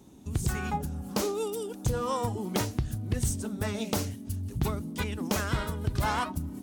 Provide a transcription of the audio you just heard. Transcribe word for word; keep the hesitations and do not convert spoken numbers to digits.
See, who told me, Mister Man, they're working around the clock?